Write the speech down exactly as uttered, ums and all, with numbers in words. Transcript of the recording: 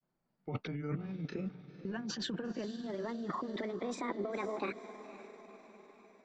Posteriormente, lanza su propia línea de baños junto a la empresa Bora Bora.